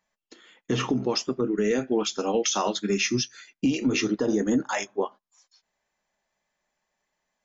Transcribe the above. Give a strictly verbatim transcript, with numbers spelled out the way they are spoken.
És composta per urea, colesterol, sals, greixos i, majoritàriament, aigua.